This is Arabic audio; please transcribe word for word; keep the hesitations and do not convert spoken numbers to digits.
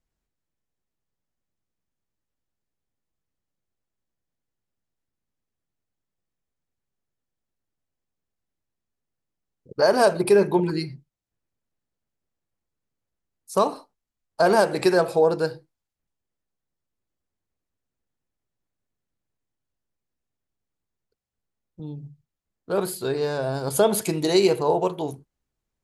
ده قالها قبل كده الجملة دي. صح؟ قالها قبل كده الحوار ده. مم. لا بس هي اصلا من اسكندرية فهو برضه